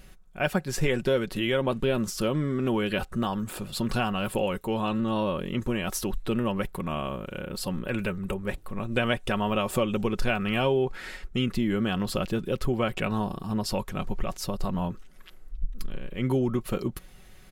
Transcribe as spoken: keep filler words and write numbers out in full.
Jag är faktiskt helt övertygad om att Brännström nog är rätt namn för, som tränare för A I K. Han har imponerat stort under de veckorna som, eller de, de veckorna, den veckan man var där och följde både träningar och med intervjuer med honom och så att jag, jag tror verkligen han har, han har sakerna på plats så att han har en god uppför, upp,